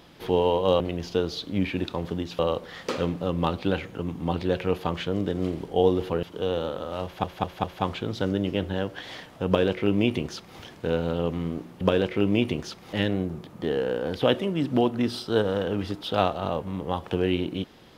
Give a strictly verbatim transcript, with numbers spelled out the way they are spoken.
For uh, ministers usually come for this for um, a multilateral, multilateral function, then all the foreign uh, fu fu functions, and then you can have uh, bilateral meetings, um, bilateral meetings. And uh, so I think these both these uh, visits are, are marked a very